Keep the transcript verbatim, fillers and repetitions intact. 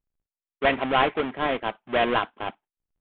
แวนทำร้ายคนไข้ครับแวนหลับครับ